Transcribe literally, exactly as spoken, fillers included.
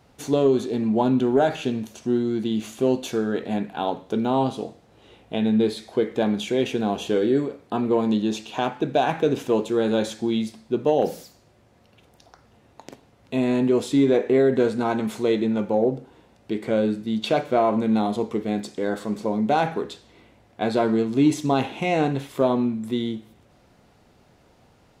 flows in one direction through the filter and out the nozzle. And in this quick demonstration I'll show you, I'm going to just cap the back of the filter as I squeeze the bulb. And you'll see that air does not inflate in the bulb because the check valve in the nozzle prevents air from flowing backwards. As I release my hand from the